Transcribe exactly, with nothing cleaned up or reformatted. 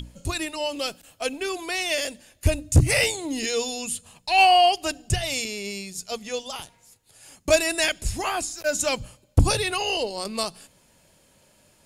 putting on the, a new man continues all the days of your life. But in that process of putting on,